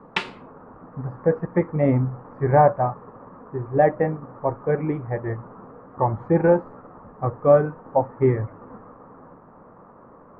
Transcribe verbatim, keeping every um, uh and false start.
The specific name "cirrhata" is Latin for curly-headed, from "cirrus", a curl of hair.